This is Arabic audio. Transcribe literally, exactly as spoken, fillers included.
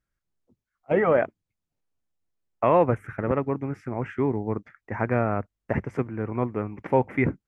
ايوه يعني. اه بس خلي بالك برضه ميسي معهوش يورو برضه، دي حاجه تحتسب لرونالدو المتفوق فيها.